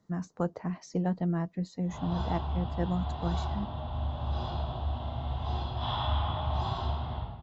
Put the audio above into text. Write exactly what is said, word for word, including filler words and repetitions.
است با تحصیلات مدرسه شما در ارتباط باشد.